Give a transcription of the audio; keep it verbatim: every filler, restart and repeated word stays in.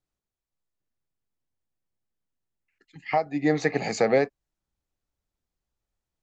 حد يجي يمسك الحسابات.